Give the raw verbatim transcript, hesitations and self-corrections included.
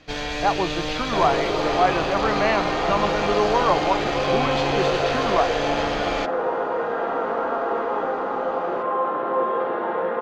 That was the true light, the light of every man that cometh into the world. What, who is, is the true light?